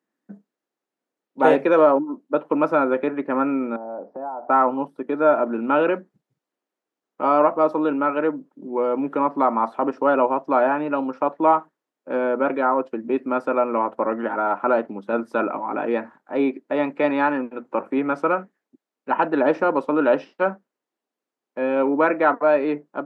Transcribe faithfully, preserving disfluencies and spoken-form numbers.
بعد كده بقى بدخل مثلا اذاكر لي كمان ساعه ساعه ونص كده قبل المغرب. اروح بقى اصلي المغرب، وممكن اطلع مع اصحابي شويه لو هطلع، يعني لو مش هطلع آه، برجع اقعد في البيت مثلا لو هتفرج لي على حلقه مسلسل او على اي اي ايا كان يعني من الترفيه مثلا، لحد العشاء بصلي العشاء. آه، وبرجع بقى ايه